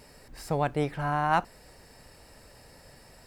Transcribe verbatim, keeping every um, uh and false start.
สวัสดีครับ